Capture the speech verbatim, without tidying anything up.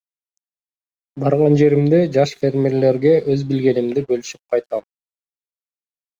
Барган жеримде жаш фермерлерге өз билгенимди бөлүшүп кайтам.